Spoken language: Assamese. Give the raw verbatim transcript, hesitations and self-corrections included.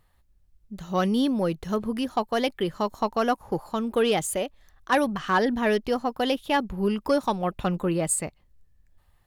ধনী মধ্যভোগীসকলে কৃষকসকলক শোষণ কৰি আছে আৰু ভাল ভাৰতীয়সকলে সেয়া ভুলকৈ সমৰ্থন কৰি আছে।